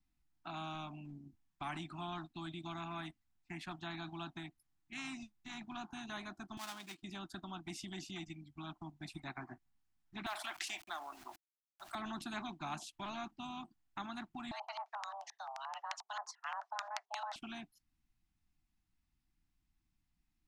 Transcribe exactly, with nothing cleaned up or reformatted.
আম, বাড়িঘর তৈরি করা হয় সেই সব জায়গাগুলোতে। এই যে এইগুলাতে জায়গাতে তোমার আমি দেখি যে হচ্ছে তোমার বেশি বেশি এই জিনিসগুলো খুব বেশি দেখা যায়, যেটা আসলে ঠিক না বন্ধু। কারণ হচ্ছে দেখো গাছপালা তো আমাদের পরিবেশ একটা অংশ, আর গাছপালা ছাড়া তো আমরা কেউ আসলে